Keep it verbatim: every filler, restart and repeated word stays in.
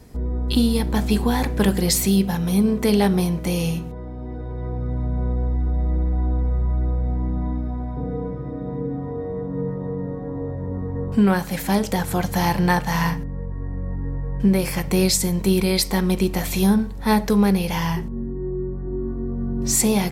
y apaciguar progresivamente la mente. No hace falta forzar nada. Déjate sentir esta meditación a tu manera. Sea